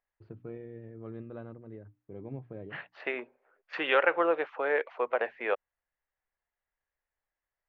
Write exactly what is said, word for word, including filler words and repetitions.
se fue volviendo a la normalidad. Pero ¿cómo fue allá? Sí, sí, yo recuerdo que fue, fue parecido.